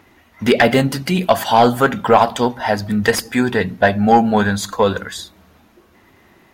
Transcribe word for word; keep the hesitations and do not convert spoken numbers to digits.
The identity of Hallvard Graatop has been disputed by more modern scholars.